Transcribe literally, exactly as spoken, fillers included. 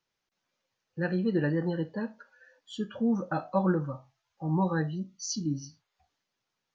L'arrivée de la dernière étape se trouve à Orlova, en Moravie-Silésie.